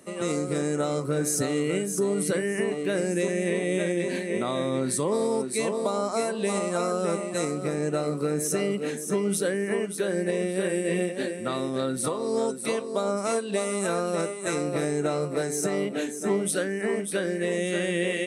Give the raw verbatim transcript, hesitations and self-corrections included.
राह से गुजर करे, नाज़ों के पाले आते हैं राह से गुजर करे, नाज़ों के पाले आते हैं राह से गुजर करे।